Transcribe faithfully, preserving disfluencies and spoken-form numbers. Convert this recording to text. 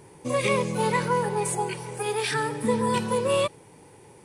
तेरे हाथ में अपनी